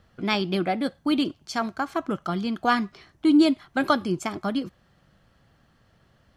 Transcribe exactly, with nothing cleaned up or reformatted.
này đều đã được quy định trong các pháp luật có liên quan. Tuy nhiên, vẫn còn tình trạng có địa